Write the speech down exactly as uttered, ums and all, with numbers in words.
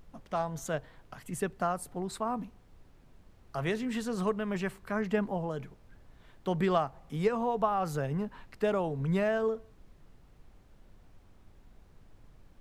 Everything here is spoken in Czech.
A ptám se a chci se ptát spolu s vámi. A věřím, že se shodneme, že v každém ohledu to byla jeho bázeň, kterou měl